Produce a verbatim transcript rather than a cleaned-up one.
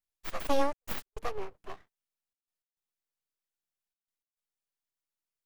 さよう。